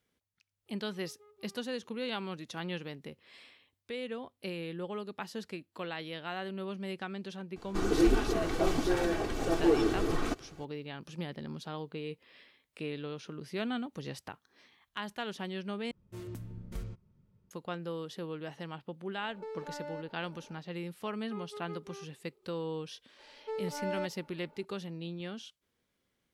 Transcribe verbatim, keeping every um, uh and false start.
Entonces, esto se descubrió, ya hemos dicho, años veinte. Pero eh, luego lo que pasó es que con la llegada de nuevos medicamentos anticonvulsivos se dejó de usar. Pues, supongo que dirían, pues mira, tenemos algo que, que lo soluciona, ¿no? Pues ya está. Hasta los años noventa fue cuando se volvió a hacer más popular, porque se publicaron pues una serie de informes mostrando pues sus efectos en síndromes epilépticos en niños